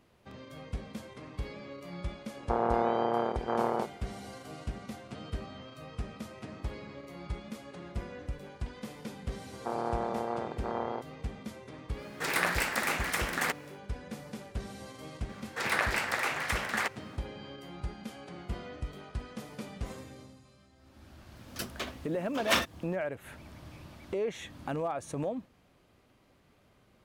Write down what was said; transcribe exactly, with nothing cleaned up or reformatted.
اللي يهمنا نعرف ايش انواع السموم